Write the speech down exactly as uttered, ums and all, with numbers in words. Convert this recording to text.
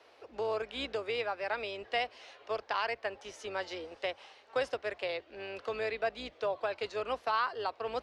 Borghi doveva veramente portare tantissima gente. Questo perché, mh, come ho ribadito qualche giorno fa, la promozione